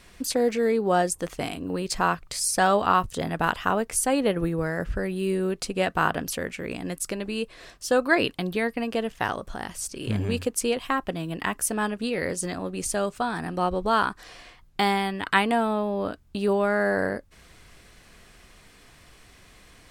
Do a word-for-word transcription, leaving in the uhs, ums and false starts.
Surgery was the thing. We talked so often about how excited we were for you to get bottom surgery, and it's going to be so great, and you're going to get a phalloplasty, mm-hmm. and we could see it happening in X amount of years, and it will be so fun, and blah, blah, blah. And I know your